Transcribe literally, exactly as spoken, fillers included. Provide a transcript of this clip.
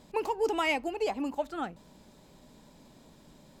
มึงคบกูทำไมอ่ะกูไม่ได้อยากให้มึงคบซะหน่อย